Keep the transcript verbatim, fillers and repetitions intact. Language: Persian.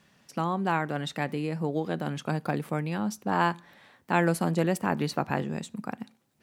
اسلام در دانشکده حقوق دانشگاه کالیفرنیا است و در لس آنجلس تدریس و پژوهش میکنه.